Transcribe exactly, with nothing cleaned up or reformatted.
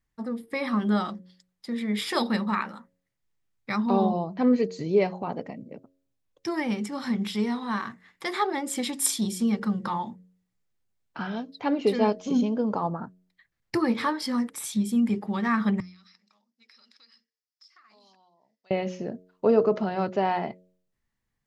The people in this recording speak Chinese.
都非常的就是社会化了，然后哦，他们是职业化的感觉吧？对，就很职业化，但他们其实起薪也更高，啊，他们学就是嗯，校起薪更高吗？对，他们学校起薪比国大和南洋还高，你可能特别诧异。我也是，我有个朋友在。